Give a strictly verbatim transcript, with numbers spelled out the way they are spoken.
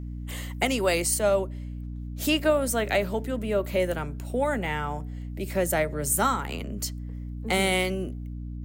Anyway, so he goes like, I hope you'll be okay that I'm poor now because I resigned. Mm-hmm. And